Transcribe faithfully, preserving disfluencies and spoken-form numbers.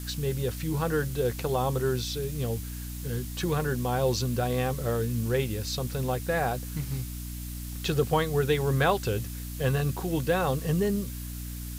maybe a few hundred uh, kilometers, uh, you know, uh, two hundred miles in diameter or in radius, something like that, mm-hmm. to the point where they were melted and then cooled down, and then